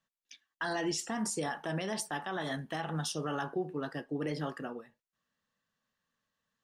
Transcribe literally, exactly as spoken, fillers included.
En la distància també destaca la llanterna sobre la cúpula que cobreix el creuer.